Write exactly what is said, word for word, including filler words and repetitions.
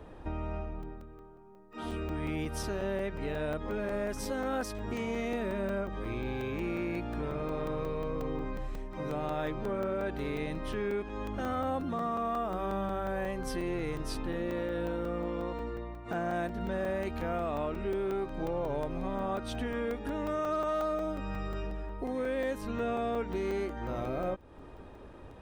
Sweet Savior, bless us, here we go. Thy word in truth our minds instill, and make our lukewarm hearts to glow with lowly love.